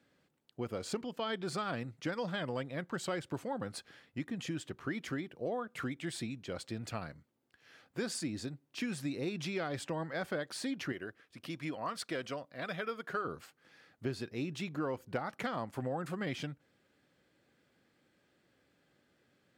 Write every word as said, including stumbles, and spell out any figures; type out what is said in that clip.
With a simplified design, gentle handling, and precise performance, you can choose to pre-treat or treat your seed just in time. This season, choose the A G I Storm F X seed treater to keep you on schedule and ahead of the curve. Visit A G growth dot com for more information.